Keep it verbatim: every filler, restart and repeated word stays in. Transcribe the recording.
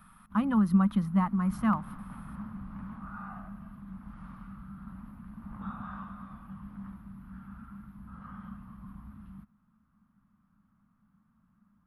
I know as much as that myself.